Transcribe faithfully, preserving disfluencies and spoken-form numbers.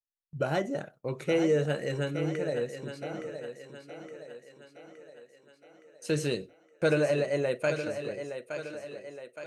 Vaya, ok, esa, esa nunca la había escuchado. Sí, sí, pero el, el, el live action, pues.